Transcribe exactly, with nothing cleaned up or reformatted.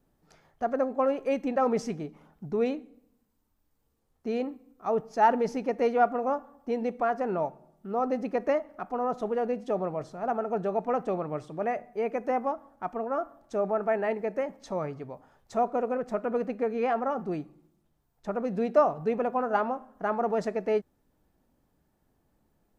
तापर देखो कौन ये तीन टाक मिसिकी दुई तीन आउ चार मिसिक केते हो आपन तीन दुई पाँच नौ नौ देती केते आपन सब जाक देती चौवन वर्ष है मानक जोगफल चौवन वर्ष बोले ए केते हेबो आपन चौवन बाय नाइन केते छः हो छः कर छोट व्यक्ति किए आमर दुई छोट व्यक्ति दुई तो दुई बोले कौन राम रामर बयस केते